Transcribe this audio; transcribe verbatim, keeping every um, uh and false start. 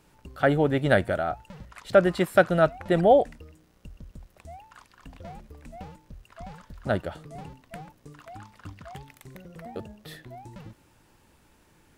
解放できないから、下で小さくなってもないか。よっ